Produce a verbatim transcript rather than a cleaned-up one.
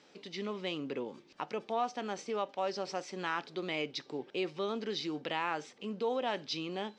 oito de novembro. A proposta nasceu após o assassinato do médico Evandro Gil Braz em Douradina,